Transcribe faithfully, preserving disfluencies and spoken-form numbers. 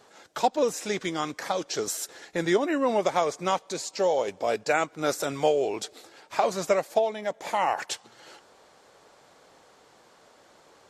Couples sleeping on couches in the only room of the house not destroyed by dampness and mould. Houses that are falling apart.